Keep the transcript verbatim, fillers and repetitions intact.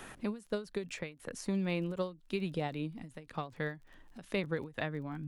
It was those good traits that soon made little Giddy Gaddy, as they called her, a favorite with everyone.